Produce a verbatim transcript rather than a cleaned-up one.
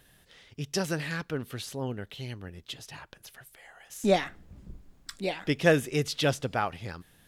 It doesn't happen for Sloane or Cameron. It just happens for Ferris. Yeah. Yeah. Because it's just about him.